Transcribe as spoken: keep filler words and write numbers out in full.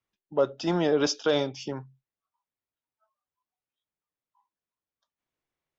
But Timmy restrained him.